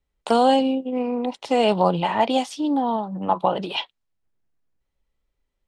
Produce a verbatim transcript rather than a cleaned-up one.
Todo el este de volar y así no, no podría.